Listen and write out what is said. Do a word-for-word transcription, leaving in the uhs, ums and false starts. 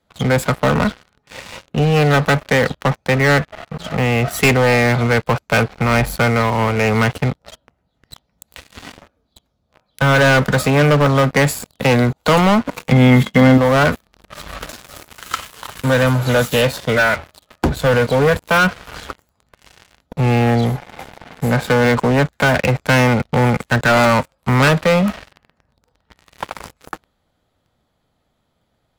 de esa forma. Y en la parte posterior eh, sirve de postal, no es solo la imagen. Ahora, prosiguiendo con lo que es el tomo, en primer lugar veremos lo que es la sobrecubierta. Eh, la sobrecubierta está en un acabado mate.